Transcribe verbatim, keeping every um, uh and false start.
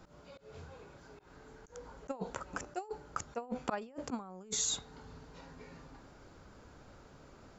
топ кто кто поет малыш